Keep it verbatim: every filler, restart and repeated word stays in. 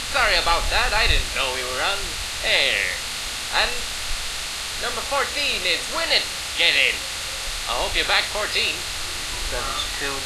Sorry about that, I didn't know we were on air. And number fourteen is Win It, Get In. I hope you're back, fourteen. That is killed.